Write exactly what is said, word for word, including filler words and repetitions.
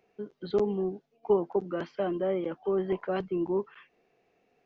zo mu bwoko bwa sandals yakoze kandi ngo